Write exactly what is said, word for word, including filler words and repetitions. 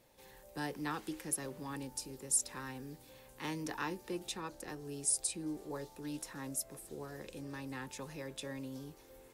but not because I wanted to this time. And I've big chopped at least two or three times before in my natural hair journey.